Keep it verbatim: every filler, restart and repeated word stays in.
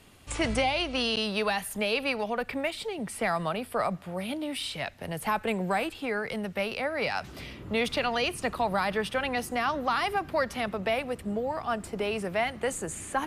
Today, the U S Navy will hold a commissioning ceremony for a brand new ship, and it's happening right here in the Bay Area. News Channel eight's Nicole Rogers joining us now live at Port Tampa Bay with more on today's event. This is such